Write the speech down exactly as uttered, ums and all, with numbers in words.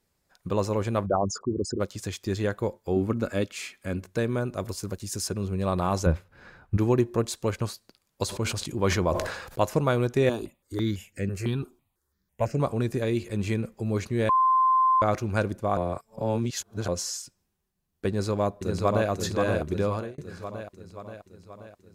Byla založena v Dánsku v roce dva tisíce čtyři jako Over the Edge Entertainment a v roce dva tisíce sedm změnila název. Důvody, proč společnost o společnosti uvažovat. Platforma Unity je jejich engine. Platforma Unity a jejich engine umožňuje vývojářům her vytvářet penězovat dva D a tři D videohry.